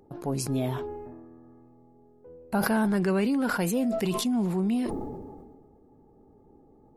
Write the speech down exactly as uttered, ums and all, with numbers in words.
поздняя. Пока она говорила, хозяин прикинул в уме,